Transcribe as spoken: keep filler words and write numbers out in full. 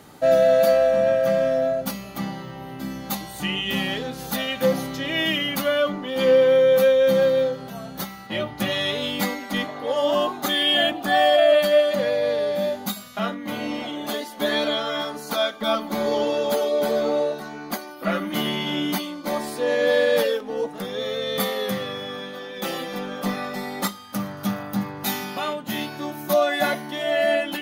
Se esse destino é o meu, eu tenho que compreender. A minha esperança acabou, pra mim você morreu. Maldito foi aquele